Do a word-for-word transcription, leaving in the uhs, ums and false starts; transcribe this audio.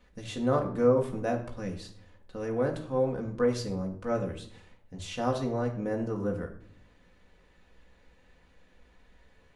They should not go from that place till they went home embracing like brothers and shouting like men delivered.